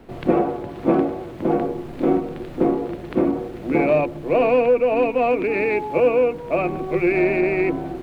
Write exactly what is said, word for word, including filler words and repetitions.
We are proud of our little country.